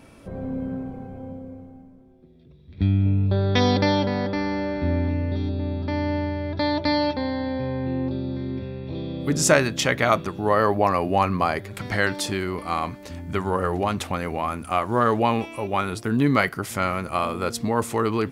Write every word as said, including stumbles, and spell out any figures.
We decided to check out the Royer one oh one mic compared to um, the Royer one twenty-one. Uh, Royer one oh one is their new microphone uh, that's more affordably